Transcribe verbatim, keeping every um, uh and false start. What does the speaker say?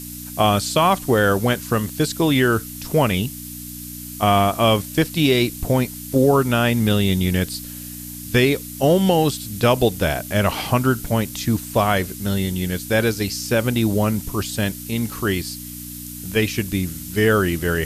Uh, software went from fiscal year twenty uh, of fifty-eight point four nine million units. They almost doubled that at one hundred point two five million units. That is a seventy-one percent increase. They should be very, very